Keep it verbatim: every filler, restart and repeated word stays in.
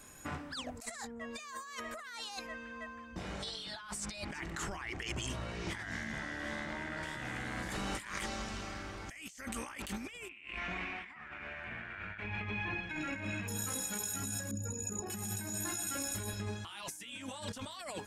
Now I'm crying! He lost it. That crybaby. They should like me! I'll see you all tomorrow!